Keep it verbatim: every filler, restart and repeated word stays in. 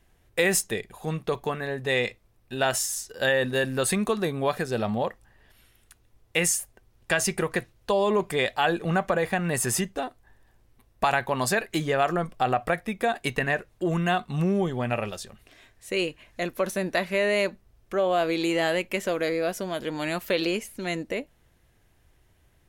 Este, junto con el de, las, eh, de los cinco lenguajes del amor, es casi creo que todo lo que una pareja necesita para conocer y llevarlo a la práctica y tener una muy buena relación. Sí, el porcentaje de probabilidad de que sobreviva su matrimonio felizmente